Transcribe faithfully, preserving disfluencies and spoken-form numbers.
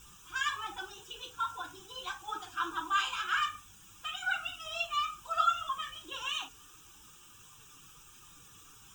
ถ้ามันจะมีชีวิตครอบครัวที่ดีแล้วกูจะทำทำไมนะฮะ